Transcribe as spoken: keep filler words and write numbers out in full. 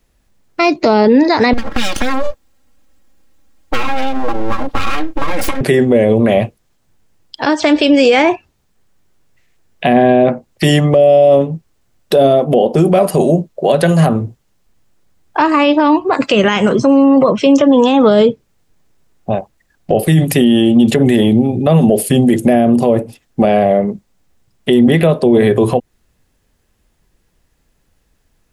Hai Tuấn, dạo này bạn khỏe không? Sao em mình nóng quá, mới được xem phim về luôn nè. Ờ, xem phim gì ấy? À, phim ờ, ờ, Bộ Tứ Báo Thủ của Trấn Thành. Ờ, hay không? Bạn kể lại nội dung bộ phim cho mình nghe với. À, bộ phim thì nhìn chung thì nó là một phim Việt Nam thôi, mà Yên biết đó, tôi thì tôi không